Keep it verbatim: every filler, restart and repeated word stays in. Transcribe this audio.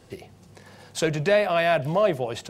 So today I add my voice to